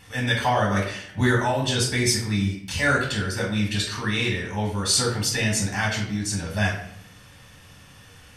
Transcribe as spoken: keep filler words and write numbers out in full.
in the car, like we're all just basically characters that we've just created over circumstance and attributes and event.